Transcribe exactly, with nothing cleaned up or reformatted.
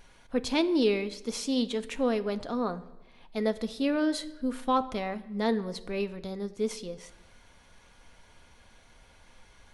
For ten years the siege of Troy went on, and of the heroes who fought there none was braver than Odysseus.